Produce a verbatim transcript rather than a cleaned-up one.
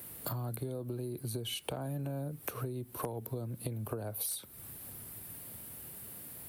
Arguably the Steiner tree problem in graphs.